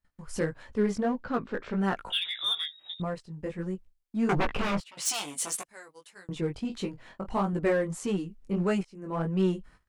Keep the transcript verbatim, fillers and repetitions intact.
Oh, sir, there is no comfort from that. Marston bitterly. You but cast your seeds, as the parable terms you're teaching, upon the barren sea, in wasting them on me.